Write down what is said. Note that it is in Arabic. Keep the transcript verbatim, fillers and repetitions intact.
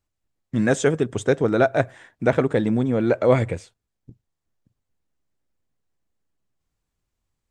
الناس شافت البوستات ولا لا، دخلوا كلموني ولا لا، وهكذا.